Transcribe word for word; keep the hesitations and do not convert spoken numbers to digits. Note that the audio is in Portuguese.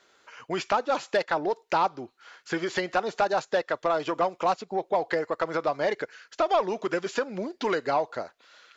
Um estádio Azteca lotado, se você entrar no estádio Azteca pra jogar um clássico qualquer com a camisa do América, você tá maluco, deve ser muito legal, cara.